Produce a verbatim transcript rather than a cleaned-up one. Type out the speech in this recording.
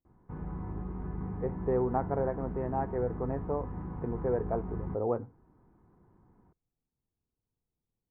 este, una carrera que no tiene nada que ver con eso, tengo que ver cálculo, pero bueno.